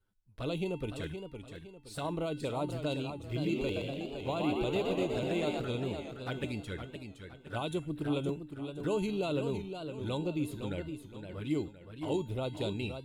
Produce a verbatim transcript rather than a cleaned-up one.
బలహీనపరిచాడు. సామ్రాజ్య రాజధాని ఢిల్లీపై వారి పదే పదే దండయాత్రలను అడ్డగించాడు. రాజపుత్రులను, రోహిల్లాలను లొంగదీసుకున్నాడు మరియు ఔధ్ రాజ్యాన్ని